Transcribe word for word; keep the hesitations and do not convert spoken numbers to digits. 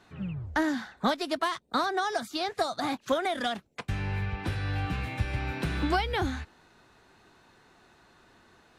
Ah. Oye, ¿qué pa? Oh, no, lo siento. Eh, fue un error. Bueno.